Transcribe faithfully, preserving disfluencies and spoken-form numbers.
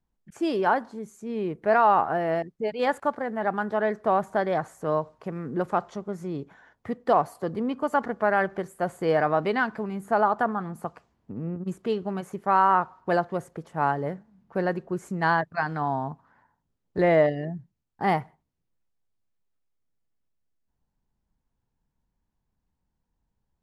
Sì, oggi sì, però eh, se riesco a prendere a mangiare il toast adesso, che m- lo faccio così, piuttosto dimmi cosa preparare per stasera, va bene anche un'insalata, ma non so, che- m- mi spieghi come si fa quella tua speciale, quella di cui si narrano le... Eh,